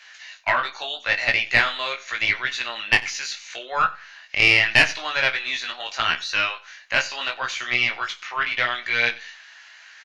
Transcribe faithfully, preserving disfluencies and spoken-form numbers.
article that had a download for the original Nexus four, and that's the one that I've been using the whole time. So that's the one that works for me. It works pretty darn good.